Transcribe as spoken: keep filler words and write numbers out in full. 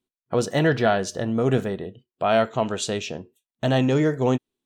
I was energized and motivated by our conversation, and I know you're going